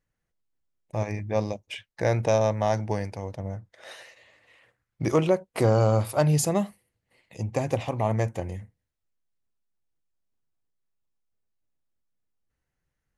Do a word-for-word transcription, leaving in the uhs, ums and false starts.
طيب يلا يا باشا. كده انت معاك بوينت اهو، تمام. بيقول لك آه، في انهي سنة انتهت الحرب العالمية التانية؟